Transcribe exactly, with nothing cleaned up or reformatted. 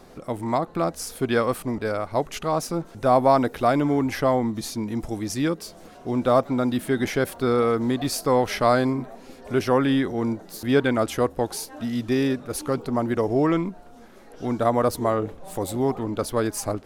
auf dem Marktplatz für die Eröffnung der Hauptstraße. Da war eine kleine Modenschau, ein bisschen improvisiert. Und da hatten dann die vier Geschäfte Medistore, Shine, Le Jolly und wir denn als Shirtbox die Idee, das könnte man wiederholen. Und da haben wir das mal versucht und das war jetzt halt